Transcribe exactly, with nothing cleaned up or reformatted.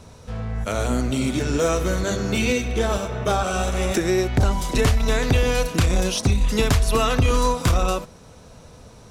I need your love and I need your body. Ты там, где меня нет, не жди, не позвоню.